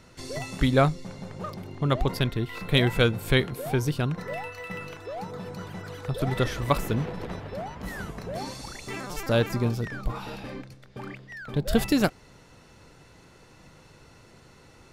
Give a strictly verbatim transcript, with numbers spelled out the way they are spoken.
Spieler. Hundertprozentig. Das kann ich euch ver ver versichern. Absoluter Schwachsinn. Das ist da jetzt die ganze Zeit. Boah. Da trifft dieser